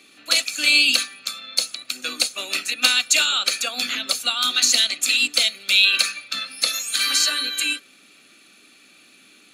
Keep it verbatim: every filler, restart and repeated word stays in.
with glee. Those bones in my jaw don't have a flaw, my shiny teeth and me. My shiny teeth.